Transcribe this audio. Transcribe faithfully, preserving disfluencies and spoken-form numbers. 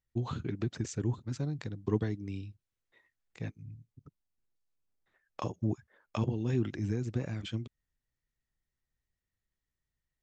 صاروخ البيبسي الصاروخ مثلا كانت بربع جنيه. كان اه و... اه والله، والازاز بقى عشان